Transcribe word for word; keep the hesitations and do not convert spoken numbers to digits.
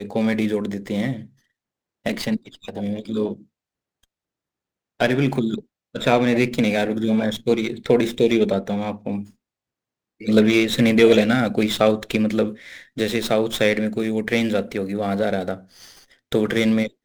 Comedy जोड़ देते हैं एक्शन के साथ में मतलब। अरे बिल्कुल। अच्छा आपने देखी नहीं यार, रुक जाओ मैं स्टोरी थोड़ी स्टोरी बताता हूँ आपको। मतलब ये सनी देओल है ना, कोई साउथ की मतलब, जैसे साउथ साइड में कोई वो ट्रेन जाती होगी, वहां जा रहा था। तो वो ट्रेन में